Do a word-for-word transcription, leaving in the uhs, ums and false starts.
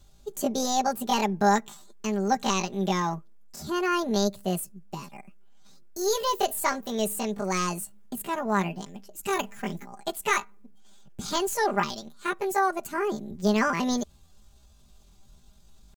to be able to get a book and look at it and go, can I make this better? Even if it's something as simple as, it's got a water damage, it's got a crinkle, it's got pencil writing, happens all the time, you know? I mean,